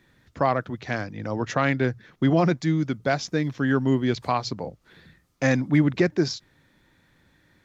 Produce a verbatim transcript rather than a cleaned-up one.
product we can. You know, we're trying to, we want to do the best thing for your movie as possible. And we would get this